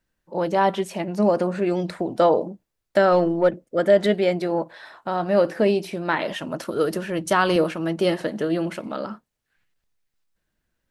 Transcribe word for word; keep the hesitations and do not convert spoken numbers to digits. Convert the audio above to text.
我家之前做都是用土豆的，我我在这边就呃没有特意去买什么土豆，就是家里有什么淀粉就用什么了。